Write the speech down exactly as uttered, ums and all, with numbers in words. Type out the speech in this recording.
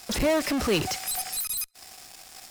Repair complete.